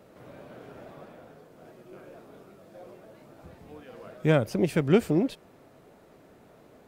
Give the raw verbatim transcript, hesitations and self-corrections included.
Ja, ziemlich verblüffend.